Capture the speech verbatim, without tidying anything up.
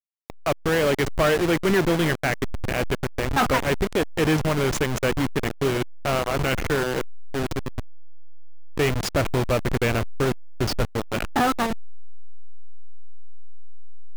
upgrade, like it's part, like when you're building your package, you can add different things. Okay. But I think it, it is one of those things that you can include. Um, I'm not sure if there's anything special about the Cabana for the special event. Okay.